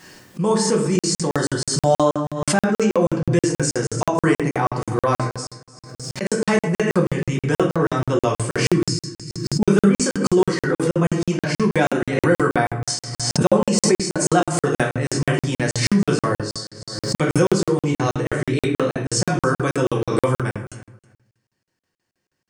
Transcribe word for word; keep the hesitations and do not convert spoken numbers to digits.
Most of these stores are small, family-owned businesses operating out of garages. It's a tight-knit community built around the love for shoes. With the recent closure of the Marikina Shoe Gallery in Riverbanks, the only space that's left for them is Marikina's Shoe Bazaars, but those are only held every April and December by the local government.